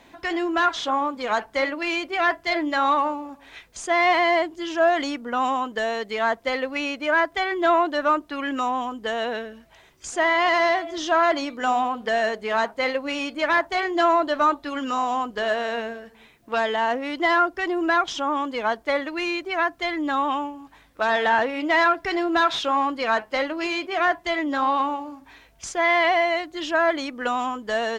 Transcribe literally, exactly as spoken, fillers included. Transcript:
Que nous marchons, dira-t-elle oui, dira-t-elle non. Cette jolie blonde, dira-t-elle oui, dira-t-elle non, devant tout le monde. Cette jolie blonde, dira-t-elle oui, dira-t-elle non, devant tout le monde. Voilà une heure que nous marchons, dira-t-elle oui, dira-t-elle non. Voilà une heure que nous marchons, dira-t-elle oui, dira-t-elle non. Cette jolie blonde,